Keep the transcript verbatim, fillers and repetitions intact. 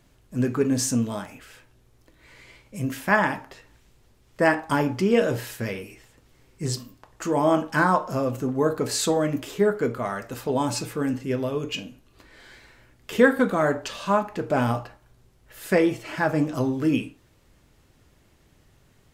and the goodness in life. In fact, that idea of faith is drawn out of the work of Soren Kierkegaard, the philosopher and theologian. Kierkegaard talked about faith having a leap.